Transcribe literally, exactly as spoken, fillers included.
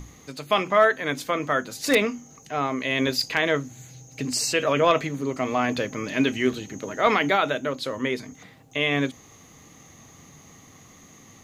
It's a fun part, and it's a fun part to sing, um, and it's kind of considered, like a lot of people who look online type in the end of eulogy, people are like, oh my god, that note's so amazing. And it's